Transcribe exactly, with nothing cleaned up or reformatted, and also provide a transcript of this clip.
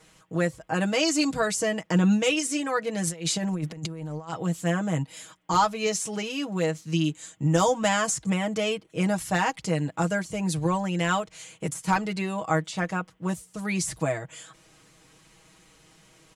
with an amazing person, an amazing organization. We've been doing a lot with them. And obviously with the no mask mandate in effect and other things rolling out, it's time to do our checkup with Three Square.